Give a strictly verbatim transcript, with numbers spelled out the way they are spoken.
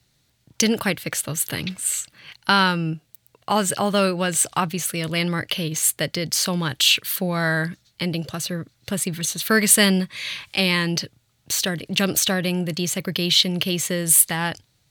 didn't quite fix those things. Um, as, although it was obviously a landmark case that did so much for ending Plessy versus Ferguson and starting jump-starting the desegregation cases that